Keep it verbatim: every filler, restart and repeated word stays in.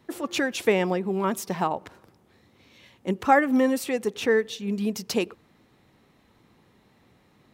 wonderful church family who wants to help. And part of ministry at the church, you need to take